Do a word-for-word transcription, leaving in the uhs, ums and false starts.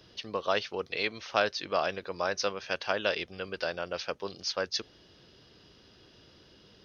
Im Bereich wurden ebenfalls über eine gemeinsame Verteilerebene miteinander verbunden zwei Zug